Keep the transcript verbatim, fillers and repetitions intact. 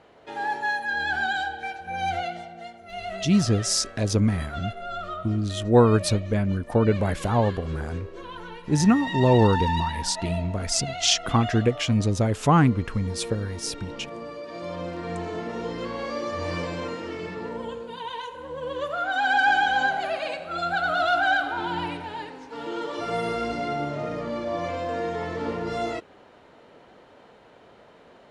Jesus, as a man, whose words have been recorded by fallible men, is not lowered in my esteem by such contradictions as I find between his various speech.